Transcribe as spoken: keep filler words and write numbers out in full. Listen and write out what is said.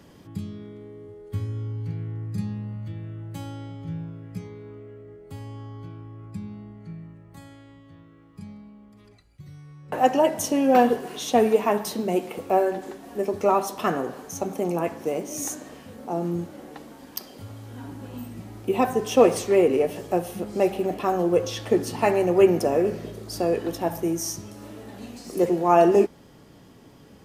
I'd like to uh, show you how to make a little glass panel, something like this. Um, you have the choice really of, of making a panel which could hang in a window, so it would have these little wire loops.